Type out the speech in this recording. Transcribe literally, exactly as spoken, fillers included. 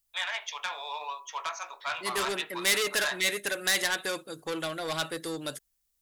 मैं ना एक छोटा वो छोटा सा दुकान नहीं, खोला है देखो मेरी तरफ मेरी तरफ मैं जहाँ पे खोल रहा हूँ ना वहाँ पे तो मतलब